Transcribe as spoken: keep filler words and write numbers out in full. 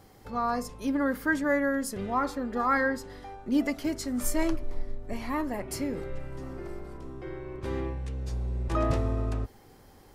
supplies, even refrigerators and washer and dryers, need the kitchen sink, they have that too.